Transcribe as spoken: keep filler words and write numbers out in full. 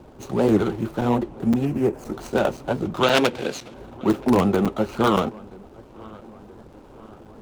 Later, he found immediate success as a dramatist with London Assurance.